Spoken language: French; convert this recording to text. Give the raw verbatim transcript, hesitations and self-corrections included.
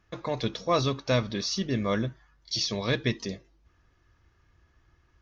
cinquante-trois octaves de si bémol qui sont répétées.